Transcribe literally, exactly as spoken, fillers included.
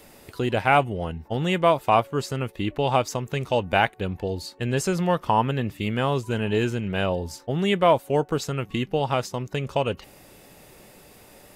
to have one. Only about five percent of people have something called back dimples, and this is more common in females than it is in males. Only about four percent of people have something called a